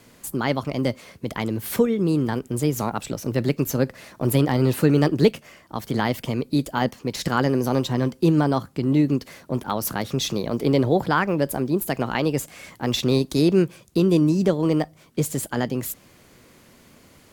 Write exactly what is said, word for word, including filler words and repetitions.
Maiwochenende mit einem fulminanten Saisonabschluss. Und wir blicken zurück und sehen einen fulminanten Blick auf die Livecam Idalb mit strahlendem Sonnenschein und immer noch genügend und ausreichend Schnee. Und in den Hochlagen wird es am Dienstag noch einiges an Schnee geben. In den Niederungen ist es allerdings